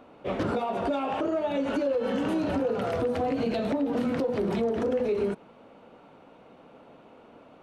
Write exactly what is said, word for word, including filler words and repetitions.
Хавка прайс делает Дмитрий. Посмотрите, какой высокий в него прыгает.